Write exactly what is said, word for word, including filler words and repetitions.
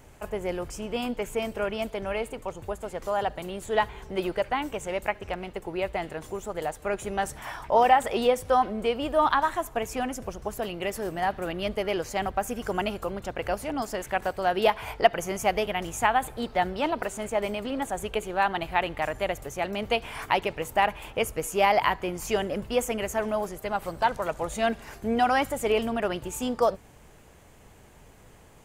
partes del occidente, centro, oriente, noreste y por supuesto hacia toda la península de Yucatán, que se ve prácticamente cubierta en el transcurso de las próximas horas, y esto debido a bajas presiones y por supuesto al ingreso de humedad proveniente del Océano Pacífico. Maneje con mucha precaución, no se descarta todavía la presencia de granizadas y también la presencia de neblinas, así que si va a manejar en carretera especialmente hay que prestar especial atención. Empieza a ingresar un nuevo sistema frontal por la porción noroeste, sería el número veinticinco.